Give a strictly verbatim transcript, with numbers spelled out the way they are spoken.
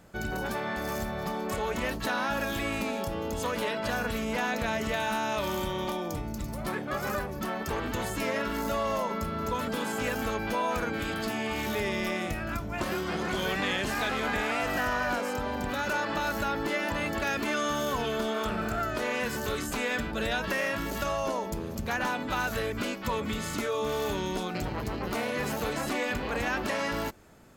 Soy el Charlie, soy el Charlie Agayao, conduciendo, conduciendo por mi Chile. Furgones, camionetas, caramba también en camión. Estoy siempre atento, caramba de mi comisión. Estoy siempre atento.